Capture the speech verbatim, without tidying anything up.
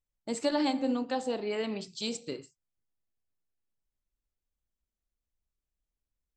Es que la gente nunca se ríe de mis chistes.